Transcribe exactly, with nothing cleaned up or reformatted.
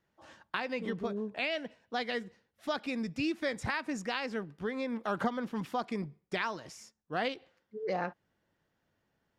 I think mm-hmm. you're put and like I fucking the defense. Half his guys are bringing are coming from fucking Dallas, right? Yeah.